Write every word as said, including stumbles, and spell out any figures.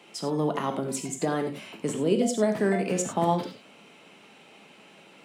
solo albums he's done. His latest record is called